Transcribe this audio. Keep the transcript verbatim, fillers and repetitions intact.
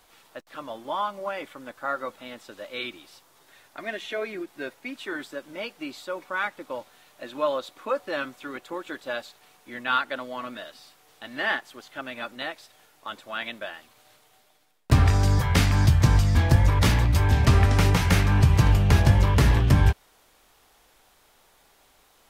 has come a long way from the cargo pants of the eighties. I'm going to show you the features that make these so practical, as well as put them through a torture test you're not going to want to miss. And that's what's coming up next on Twang and Bang.